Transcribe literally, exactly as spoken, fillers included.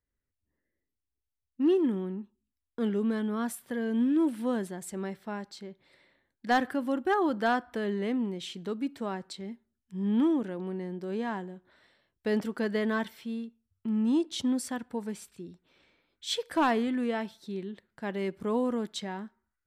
Minuni în lumea noastră nu văz a se mai face, dar că vorbea odată lemne și dobitoace, nu rămâne îndoială, pentru că de n-ar fi, nici nu s-ar povesti. Și caii lui Ahil, care prorocea,